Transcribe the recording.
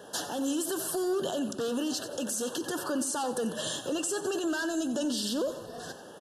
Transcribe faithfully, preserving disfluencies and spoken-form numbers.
And he's the food and beverage executive consultant. En ek sit met die man en ek dink, joh,